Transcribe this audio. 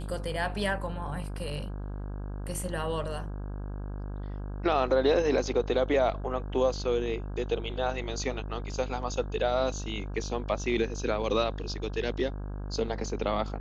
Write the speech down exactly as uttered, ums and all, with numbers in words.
psicoterapia, ¿cómo es que, que se lo aborda? No, en realidad desde la psicoterapia uno actúa sobre determinadas dimensiones, ¿no? Quizás las más alteradas y que son pasibles de ser abordadas por psicoterapia son las que se trabajan.